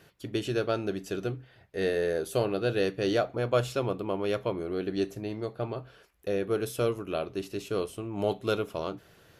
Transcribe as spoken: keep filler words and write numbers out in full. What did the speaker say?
Ki beşi de ben de bitirdim. Ee, sonra da R P yapmaya başlamadım ama yapamıyorum. Öyle bir yeteneğim yok ama e, böyle serverlarda işte şey olsun modları falan.